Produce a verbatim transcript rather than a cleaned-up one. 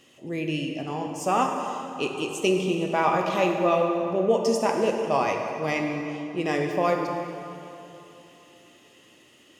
really an answer. It, it's thinking about, okay, well, well, what does that look like when, you know, if I was